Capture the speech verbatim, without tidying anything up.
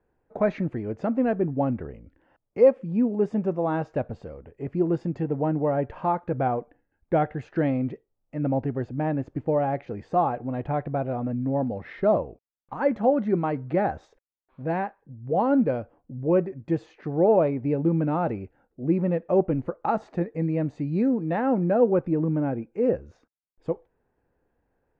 Question for you. It's something I've been wondering. If you listen to the last episode, if you listen to the one where I talked about Doctor Strange in the Multiverse of Madness before I actually saw it, when I talked about it on the normal show, I told you my guess that Wanda would destroy the Illuminati, leaving it open for us to, in the M C U, now know what the Illuminati is. So